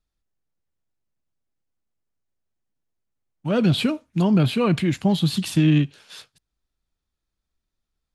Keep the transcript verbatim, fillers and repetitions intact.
Ouais, bien sûr. Non, bien sûr. Et puis, je pense aussi que c'est